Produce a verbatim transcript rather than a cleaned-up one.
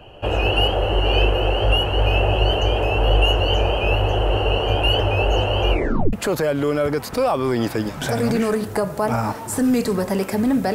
ቾታ ያለውን አርገትቶ አበበኝ ተኛ እንዲኖር ይገባል ስሜቱ በተለይ ከምንም